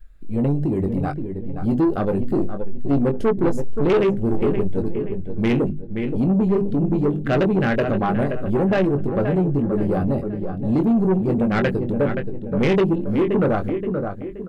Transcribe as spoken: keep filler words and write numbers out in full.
இணைந்து எழுதினார். இது அவருக்கு தி மெட்ரோபிளஸ் பிளேரைட் விருதை வென்றது. மேலும் இன்பியல் துன்பியல் கலவி நாடகமான இரண்டாயிரத்து பதினைந்தில் வெளியான லிவிங் ரூம் என்ற நாடகத்துடன் மேடையில் இயக்குனராக